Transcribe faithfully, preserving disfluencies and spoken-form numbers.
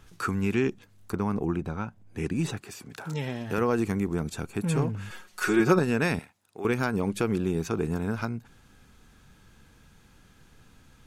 금리를 그동안 올리다가 내리기 시작했습니다. 예. 여러 가지 경기 부양착했죠. 음. 그래서 내년에 올해 한 영 점 일이에서 내년에는 한